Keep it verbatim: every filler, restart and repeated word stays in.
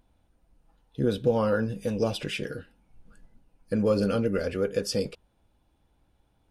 He was born in Gloucestershire and was an undergraduate at Saint